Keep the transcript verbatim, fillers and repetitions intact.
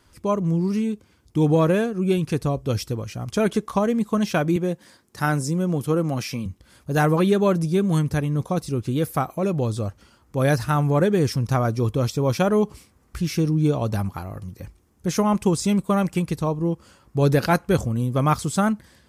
یک بار مروری دوباره روی این کتاب داشته باشم، چرا که کاری میکنه شبیه به تنظیم موتور ماشین و در واقع یه بار دیگه مهمترین نکاتی رو که یه فعال بازار باید همواره بهشون توجه داشته باشه رو پیش روی آدم قرار میده. به شما هم توصیه میکنم که این کتاب رو با دقت بخونید و مخصوصاً